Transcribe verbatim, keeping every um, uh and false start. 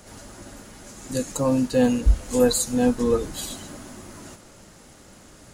The content was nebulous.